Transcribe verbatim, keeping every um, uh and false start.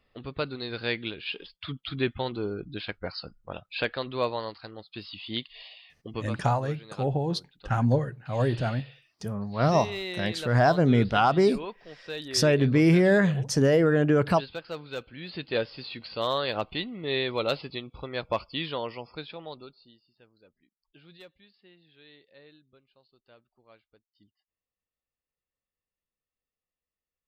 on peut pas donner de règles, tout, tout dépend de, de chaque personne. Voilà. Chacun doit avoir un entraînement spécifique. On peut And pas colleague, co-host, Tom Lord. How are you, Tommy? Doing well. Thanks for having me, Bobby. Excited to be here. Today we're going to do a couple. J'espère que ça vous a plu. C'était assez succinct et rapide, mais voilà, c'était une première partie. J'en, j'en ferai sûrement d'autres si, si ça vous a plu. Je vous dis à plus et G L, bonne chance aux tables, courage, pas de tilt.